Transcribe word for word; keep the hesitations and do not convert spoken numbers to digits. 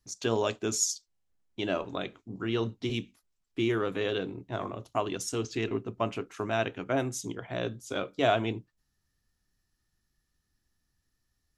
still like this, you know, like real deep fear of it. And I don't know, it's probably associated with a bunch of traumatic events in your head. So yeah, I mean,